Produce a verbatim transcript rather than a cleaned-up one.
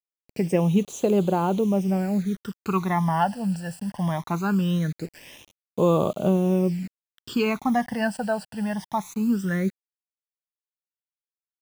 Quer dizer, é um rito celebrado, mas não é um rito programado, vamos dizer assim, como é o casamento, uh, uh, que é quando a criança dá os primeiros passinhos, né?